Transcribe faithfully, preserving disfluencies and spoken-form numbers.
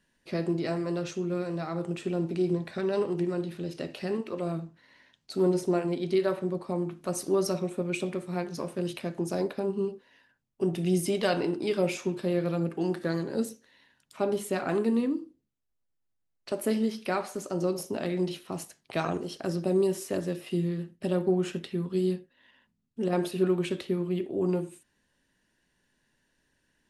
die einem in der Schule, in der Arbeit mit Schülern begegnen können und wie man die vielleicht erkennt oder zumindest mal eine Idee davon bekommt, was Ursachen für bestimmte Verhaltensauffälligkeiten sein könnten und wie sie dann in ihrer Schulkarriere damit umgegangen ist, fand ich sehr angenehm. Tatsächlich gab es das ansonsten eigentlich fast gar nicht. Also bei mir ist sehr, sehr viel pädagogische Theorie, lernpsychologische Theorie ohne